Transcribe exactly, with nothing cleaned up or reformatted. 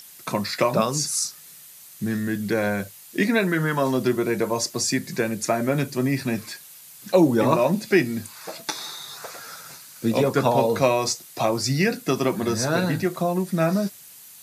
Konstanz. Konstanz. Wir müssen, äh, irgendwann müssen wir mal noch darüber reden, was passiert in diesen zwei Monaten, wo ich nicht oh, ja. im Land bin. Videocall. Ob der Podcast pausiert oder ob wir das ja. per Videocall aufnehmen.